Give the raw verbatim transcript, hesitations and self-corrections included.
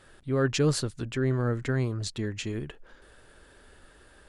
You are Joseph, the dreamer of dreams, dear Jude.